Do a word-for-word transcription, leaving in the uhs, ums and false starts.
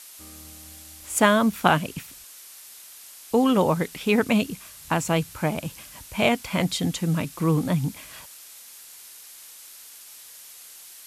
Psalm five. O Lord, hear me as I pray. Pay attention to my groaning.